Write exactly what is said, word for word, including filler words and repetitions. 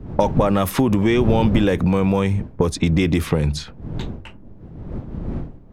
Okpa na food wey wan be like moi moi, but e dey different.